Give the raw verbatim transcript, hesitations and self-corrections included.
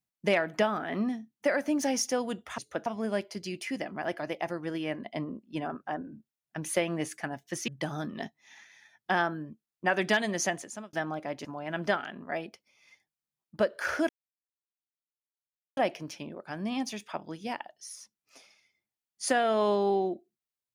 they are done, there are things I still would probably like to do to them, right? Like, are they ever really in? And, you know, I'm, I'm, I'm saying this kind of facetiously done. Um, now they're done in the sense that some of them, like I did away and I'm done, right? But could I continue to work on? And the answer is probably yes. So